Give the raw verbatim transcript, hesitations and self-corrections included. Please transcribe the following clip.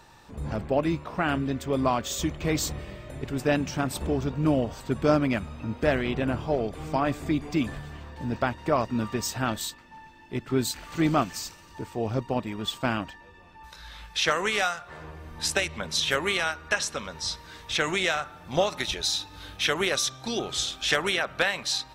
Her body crammed into a large suitcase, it was then transported north to Birmingham and buried in a hole five feet deep in the back garden of this house. It was three months before her body was found. Sharia statements, Sharia testaments, Sharia mortgages, Sharia schools, Sharia banks,